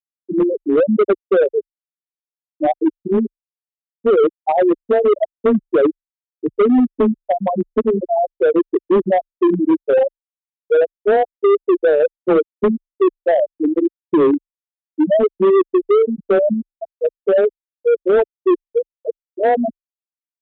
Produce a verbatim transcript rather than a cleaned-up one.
end of the service. Now, if you could, I would really appreciate if you see someone sitting in our service that did not see you before, there are four people there for a peace with God in this school. You know, you will be doing them at the church, the Lord Jesus, as normal